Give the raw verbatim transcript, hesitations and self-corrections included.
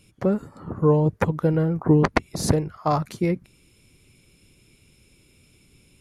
A hyperorthogonal group is an archiec.